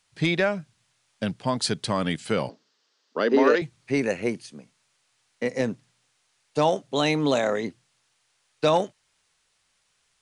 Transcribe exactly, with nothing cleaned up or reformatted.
PETA and Punxsutawney Phil. Right, PETA, Marty? PETA hates me. And, and don't blame Larry. Don't